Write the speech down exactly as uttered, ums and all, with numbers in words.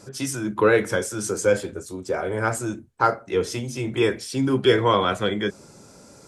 其实 Greg 才是 Succession 的主角，因为他是他有心性变心路变化嘛，从一个